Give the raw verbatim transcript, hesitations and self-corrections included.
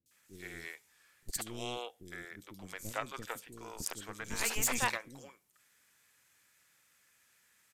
eh, estuvo eh, documentando el tráfico sexual de niños en Cancún.